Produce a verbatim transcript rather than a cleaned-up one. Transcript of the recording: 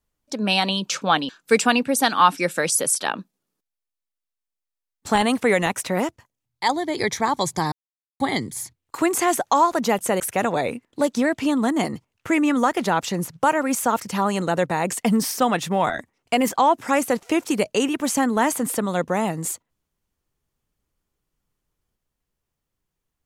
Manny twenty for twenty percent off your first system. Planning for your next trip? Elevate your travel style. Quince. Quince has all the jet-setting getaway, like European linen, premium luggage options, buttery soft Italian leather bags, and so much more. And is all priced at fifty to eighty percent less than similar brands.